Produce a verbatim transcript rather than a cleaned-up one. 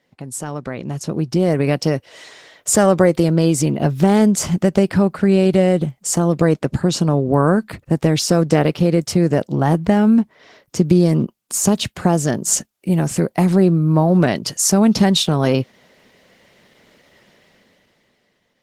and celebrate. And that's what we did. We got to celebrate the amazing event that they co-created, celebrate the personal work that they're so dedicated to that led them to be in such presence, you know, through every moment, so intentionally.